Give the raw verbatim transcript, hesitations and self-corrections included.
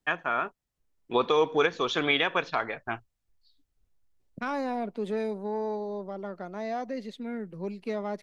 क्या था? वो तो पूरे सोशल मीडिया पर छा गया था। हाँ यार, तुझे वो वाला गाना याद है जिसमें ढोल की आवाज